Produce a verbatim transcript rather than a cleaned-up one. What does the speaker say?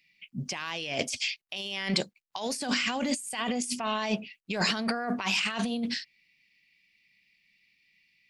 diet, and also how to satisfy your hunger by having